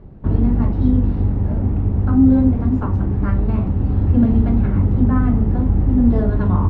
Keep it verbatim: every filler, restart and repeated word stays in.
ด้วยนะคะที่ต้องเลื่อนไปตั้งสองสามครั้งเนี่ยคือมันมีปัญหาที่บ้านก็เดิมๆอะค่ะหมอ